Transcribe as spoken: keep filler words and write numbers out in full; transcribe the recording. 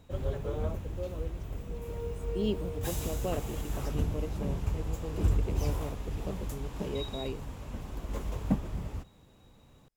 Y por supuesto toda la física también, por eso hay un montón de gente que trabaja en la física, porque no está ahí de caballo.